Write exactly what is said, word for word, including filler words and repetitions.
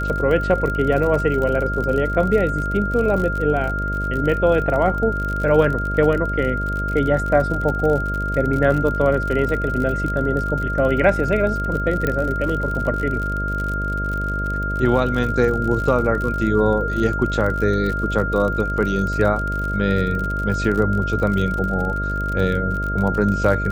se aprovecha porque ya no va a ser igual, la responsabilidad cambia, es distinto la, la, el método de trabajo, pero bueno, qué bueno que, que ya estás un poco terminando toda la experiencia, que al final sí también es complicado. Y gracias, eh, gracias por estar interesado en el tema y por compartirlo. Igualmente, un gusto hablar contigo y escucharte, escuchar toda tu experiencia me, me sirve mucho también como, eh, como aprendizaje.